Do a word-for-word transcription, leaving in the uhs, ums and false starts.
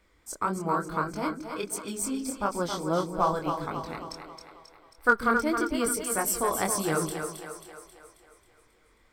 on more content, it's easy to publish low-quality content. For content to be a successful S E O